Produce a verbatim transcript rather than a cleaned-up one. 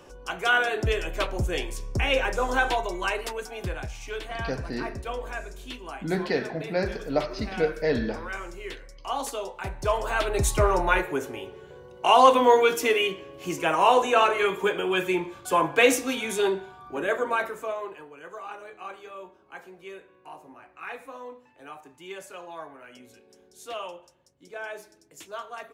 I gotta admit a couple things. A, I don't have all the lighting with me that I should have. Like, I don't have a key light. Lequel complète l'article L. Around here. Also, I don't have an external mic with me. All of them are with Titty. He's got all the audio equipment with him, so I'm basically using whatever microphone and whatever audio I can get off of my iPhone and off the D S L R when I use it. So, you guys, it's not like